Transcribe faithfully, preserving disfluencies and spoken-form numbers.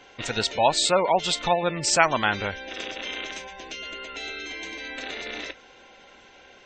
for this boss, so I'll just call him Salamander.